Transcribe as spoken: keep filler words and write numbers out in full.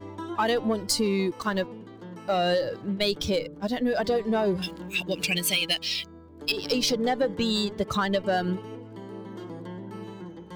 I don't want to kind of uh, make it. I don't know. I don't know what I'm trying to say. That it, it should never be the kind of um.